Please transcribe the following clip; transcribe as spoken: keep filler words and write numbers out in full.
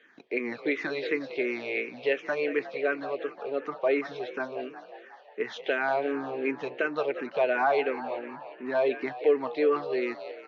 En el juicio dicen que ya están investigando en otros, en otros países, están, están intentando replicar a Iron Man, ya, y que es por motivos de